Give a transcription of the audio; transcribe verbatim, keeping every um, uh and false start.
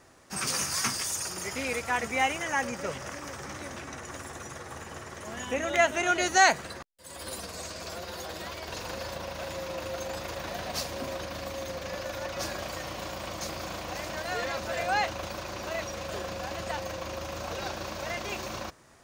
बेटी रिकॉर्ड भी आ रही ना लागी तो फिर उन्हें फिर उन्हें से